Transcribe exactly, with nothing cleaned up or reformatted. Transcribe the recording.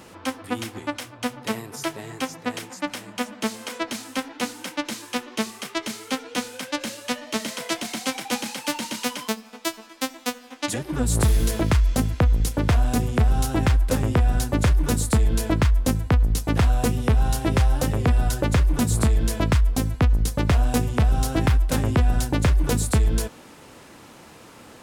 Vive, dance, dance, dance, dance. Techno stile, ay ay ay ay, techno stile, ay ay ay ay, techno stile, ay ay ay ay, techno stile.